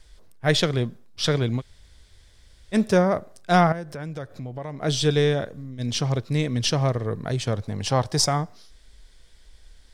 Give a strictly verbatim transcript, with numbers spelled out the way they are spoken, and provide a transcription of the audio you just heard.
هاي شغلة شغلة الم... انت قاعد عندك مباراة مأجلة من شهر اثنين من شهر اي شهر اثنين من شهر تسعة